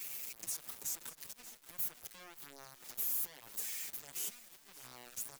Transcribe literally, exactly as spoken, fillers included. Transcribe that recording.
it's a, it's a completely different paradigm of thought. Now, he realized that